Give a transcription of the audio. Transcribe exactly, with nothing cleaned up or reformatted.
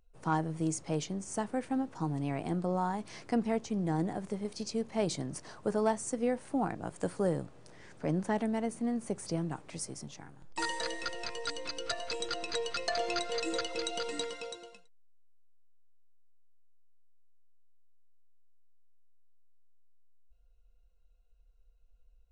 Five of these patients suffered from a pulmonary emboli compared to none of the fifty-two patients with a less severe form of the flu. For Insider Medicine in sixty, I'm Doctor Susan Sharma.